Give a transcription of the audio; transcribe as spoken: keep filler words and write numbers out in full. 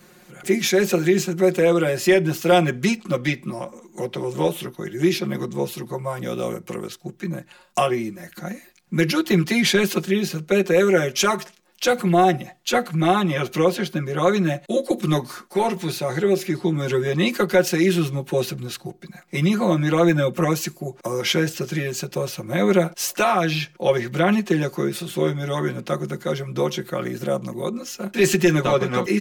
Tih šesto trideset pet eura je s jedne strane bitno, bitno, gotovo dvostruko ili više nego dvostruko manje od ove prve skupine, ali i neka je. Međutim, tih šesto trideset pet eura je čak, čak manje, čak manje od prosječne mirovine ukupnog korpusa hrvatskih umirovljenika kad se izuzmu posebne skupine. I njihova mirovina je u prosjeku šesto trideset osam eura. Staž ovih branitelja koji su svoju mirovinu, tako da kažem, dočekali iz radnog odnosa, trideset jedna godina. I